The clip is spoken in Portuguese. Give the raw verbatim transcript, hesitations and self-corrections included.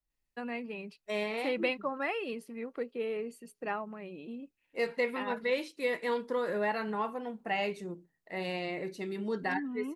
Né, gente? É, Sei bem como é isso, viu? Porque esses traumas aí. eu teve uma Ah, vez que eu entrou, eu era nova num prédio, é, eu tinha me mudado desse uhum,